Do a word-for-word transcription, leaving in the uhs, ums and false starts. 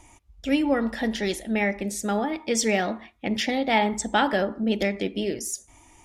Three warm countries, American Samoa, Israel, and Trinidad and Tobago, made their debuts.